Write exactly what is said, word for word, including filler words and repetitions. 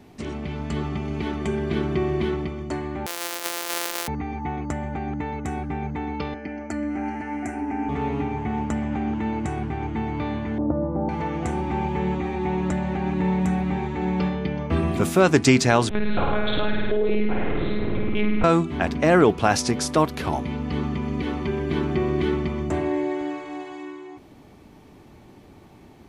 For further details, info at ariel plastics dot com.